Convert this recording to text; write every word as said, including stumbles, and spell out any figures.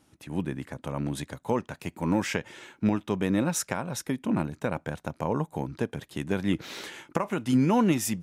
tivù dedicato alla musica colta, che conosce molto bene la Scala, ha scritto una lettera aperta a Paolo Conte per chiedergli proprio di non esibire